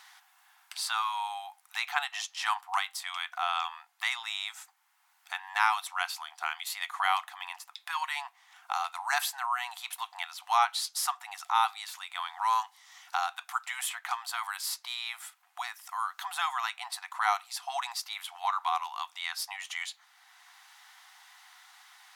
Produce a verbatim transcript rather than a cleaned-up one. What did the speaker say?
So they kind of just jump right to it. Um, they leave, and now it's wrestling time. You see the crowd coming into the building. Uh, the ref's in the ring. He keeps looking at his watch. Something is obviously going wrong. Uh, the producer comes over to Steve with, or comes over like into the crowd. He's holding Steve's water bottle of the uh, snooze juice.